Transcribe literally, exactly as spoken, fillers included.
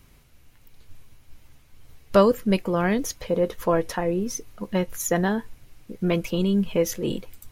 Both McLarens pitted for Tyrrell with Senna maintaining his lead.